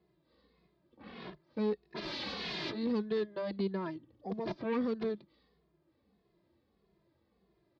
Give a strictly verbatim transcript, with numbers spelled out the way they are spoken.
three hundred ninety-nine, almost four hundred.